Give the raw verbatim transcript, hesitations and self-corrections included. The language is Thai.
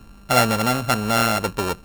อะไรเนี่ยมานั่งพันหน้าเป็นตูด